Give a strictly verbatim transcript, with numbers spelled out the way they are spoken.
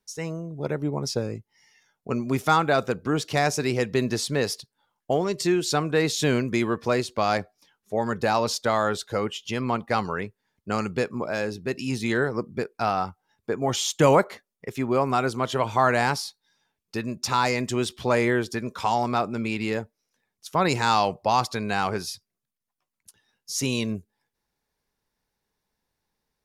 sting, whatever you want to say, when we found out that Bruce Cassidy had been dismissed, only to someday soon be replaced by former Dallas Stars coach Jim Montgomery, known a bit as a bit easier, a bit, uh, bit more stoic, if you will, not as much of a hard ass, didn't tie into his players, didn't call them out in the media. It's funny how Boston now has seen